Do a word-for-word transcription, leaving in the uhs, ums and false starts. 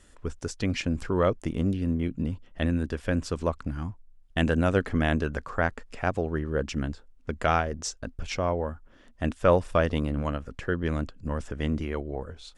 with distinction throughout the Indian Mutiny and in the defense of Lucknow, and another commanded the crack cavalry regiment, the Guides, at Peshawar, and fell fighting in one of the turbulent North of India wars.